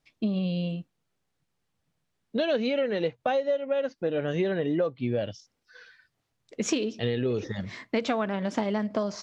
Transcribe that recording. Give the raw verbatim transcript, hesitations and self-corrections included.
Y... No nos dieron el Spider-Verse, pero nos dieron el Loki-Verse. Sí. En el U C M. De hecho, bueno, en los adelantos